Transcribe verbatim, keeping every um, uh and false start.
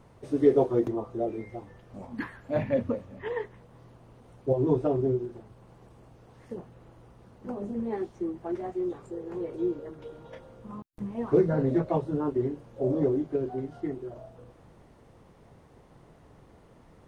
世界都可以听吗？只要连上。网络上就是这样。是吧？那我现在请黄家军老师能演绎的吗？没有。可以啊，你就告诉他连，我们有一个连线的。